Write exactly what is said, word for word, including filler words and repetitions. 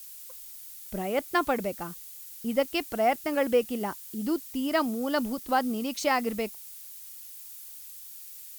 ಪ್ರಯತ್ನ ಪಡ್ಬೇಕಾ? ಇದಕ್ಕೆ ಪ್ರಯತ್ನಗಳ್ ಬೇಕಿಲ್ಲ, ಇದು ತೀರಾ ಮೂಲಭೂತ್ವಾದ್ ನಿರೀಕ್ಷೆ ಆಗಿರ್ಬೇಕು.